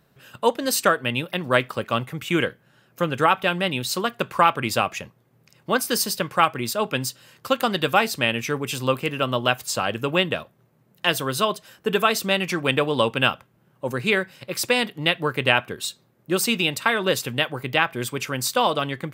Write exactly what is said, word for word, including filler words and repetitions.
Open the Start menu and right-click on Computer. From the drop-down menu, select the Properties option. Once the System Properties opens, click on the Device Manager, which is located on the left side of the window. As a result, the Device Manager window will open up. Over here, expand Network Adapters. You'll see the entire list of network adapters which are installed on your computer.